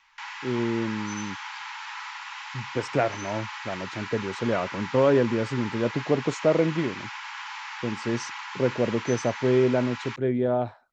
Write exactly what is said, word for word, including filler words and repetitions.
Em, pues claro, no, la noche anterior se le daba con toda y al día siguiente ya tu cuerpo está rendido, ¿no? Entonces, recuerdo que esa fue la noche previa